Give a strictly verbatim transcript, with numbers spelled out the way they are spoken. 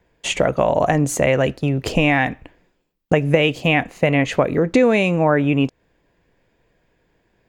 struggle and say, like, you can't, like, they can't finish what you're doing, or you need